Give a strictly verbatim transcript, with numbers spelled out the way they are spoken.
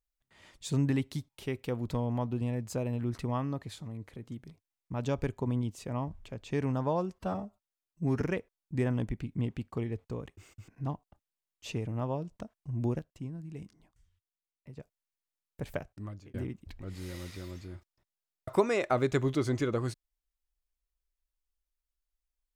Ci sono delle chicche che ho avuto modo di analizzare nell'ultimo anno che sono incredibili, ma già per come inizia, no? Cioè, c'era una volta un re, diranno i pi- miei piccoli lettori. No, c'era una volta un burattino di legno. Eh già, perfetto. Magia, devi dire. magia, magia, magia. Come avete potuto sentire da questo